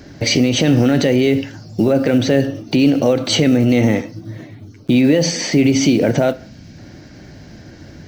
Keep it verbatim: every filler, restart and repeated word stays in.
Vaccination होना चाहिए वह क्रमशः तीन और छः महीने हैं। यूएस सीडीसी अर्थात